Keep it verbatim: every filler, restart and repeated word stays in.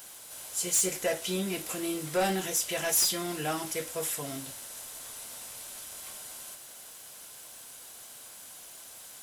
Cessez le tapping et prenez une bonne respiration lente et profonde.